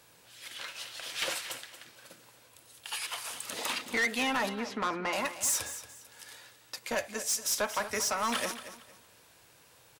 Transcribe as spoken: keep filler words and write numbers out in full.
Here again, I use my mats to cut this stuff like this on.